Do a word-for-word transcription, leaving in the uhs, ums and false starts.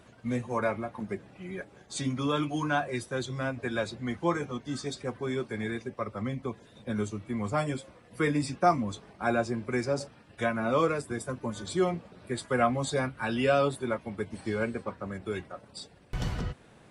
mejorar la competitividad. Sin duda alguna, esta es una de las mejores noticias que ha podido tener el departamento en los últimos años. Felicitamos a las empresas ganadoras de esta concesión, que esperamos sean aliados de la competitividad del departamento de Caldas.